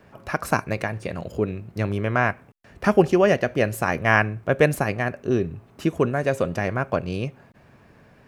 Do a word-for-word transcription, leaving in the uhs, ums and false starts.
ทักษะในการเขียนของคุณยังมีไม่มากถ้าคุณคิดว่าอยากจะเปลี่ยนสายงานไปเป็นสายงานอื่นที่คุณน่าจะสนใจมากกว่านี้